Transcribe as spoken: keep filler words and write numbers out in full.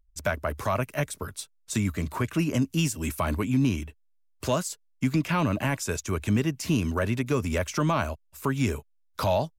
It's backed by product experts, so you can quickly and easily find what you need. Plus, you can count on access to a committed team ready to go the extra mile for you. Call,